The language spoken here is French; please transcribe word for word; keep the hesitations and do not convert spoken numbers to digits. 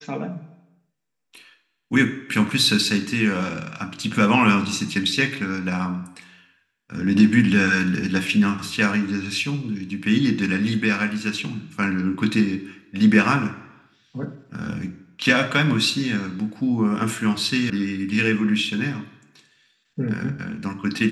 travail. Oui, puis en plus, ça a été euh, un petit peu avant le dix-septième siècle, la, euh, le début de la, de la financiarisation du, du pays et de la libéralisation, enfin le côté libéral, Ouais. euh, qui a quand même aussi euh, beaucoup euh, influencé les, les révolutionnaires euh, Mhm. dans le côté